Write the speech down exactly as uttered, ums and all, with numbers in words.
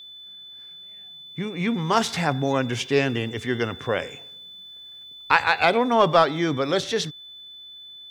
You, you must have more understanding if you're going to pray. I, I, I don't know about you, but let's just